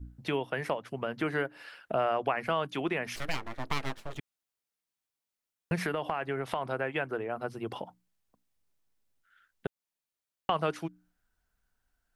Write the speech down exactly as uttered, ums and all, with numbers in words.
就很少出门，就是呃晚上九点十点的时候带他出去。平时的话就是放他在院子里让他自己跑，放他出。